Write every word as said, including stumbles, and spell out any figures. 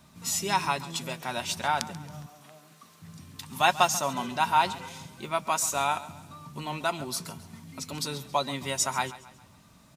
Se a rádio estiver cadastrada, vai passar o nome da rádio e vai passar o nome da música. Mas como vocês podem ver, essa rádio